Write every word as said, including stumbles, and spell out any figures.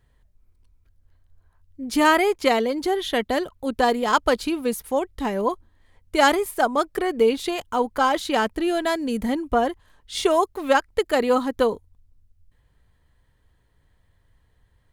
જ્યારે Challenger shuttle ઉતર્યા પછી વિસ્ફોટ થયો ત્યારે સમગ્ર દેશે અવકાશયાત્રીઓના નિધન પર શોક વ્યક્ત કર્યો હતો.